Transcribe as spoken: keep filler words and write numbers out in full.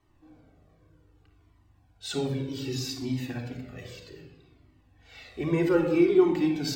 so wie ich es nie fertig brächte. Im Evangelium geht es